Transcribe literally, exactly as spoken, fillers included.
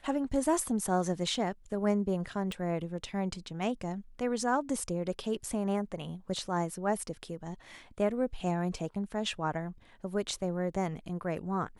Having possessed themselves of the ship, the wind being contrary to return to Jamaica, they resolved to steer to Cape Saint Anthony, which lies west of Cuba, there to repair and take in fresh water, of which they were then in great want.